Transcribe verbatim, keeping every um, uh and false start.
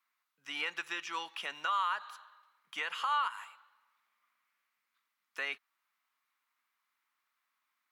the individual cannot get high. They